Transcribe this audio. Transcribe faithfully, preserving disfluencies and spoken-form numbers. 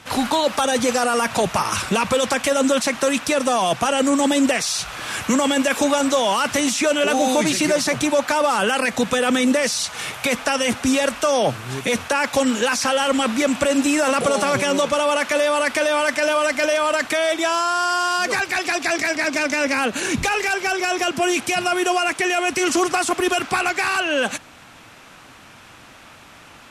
jugó para llegar a la Copa. La pelota quedando el sector izquierdo para Nuno Mendes. Nuno Mendes jugando, atención, el agujo Vicida y se equivocaba, la recupera Mendes, que está despierto, está con las alarmas bien prendidas, la pelota va quedando para Barakele, Barakele, Barakele, Barakele, Barakele, gal, gal, gal, gal, gal, gal, gal, gal, gal, gal, gal, gal, gal, gal, por izquierda vino Barakele, ha metido el zurdazo, primer palo, gal.